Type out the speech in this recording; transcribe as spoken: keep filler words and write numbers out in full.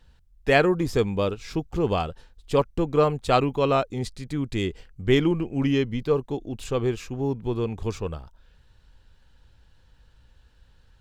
তেরো ডিসেম্বর, শুক্রবার চট্টগ্রাম চারুকলা ইনস্টিটিউটে বেলুন উড়িয়ে বিতর্ক উৎসবের শুভ উদ্বোধন ঘোষণা